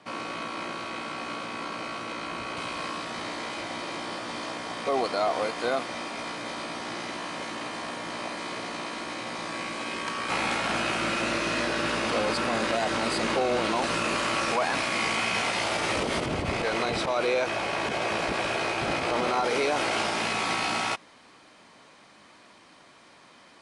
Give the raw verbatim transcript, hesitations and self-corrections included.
Throw it out right there. So it's coming back nice and cool, you know, wet. Get a nice hot air coming out of here.